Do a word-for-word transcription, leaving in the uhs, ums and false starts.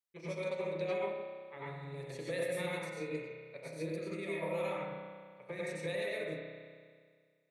نشاطات ممتعة عن سباق اسمها أكسلريتور. أكسلريتور دي عبارة عن حرفيا سباق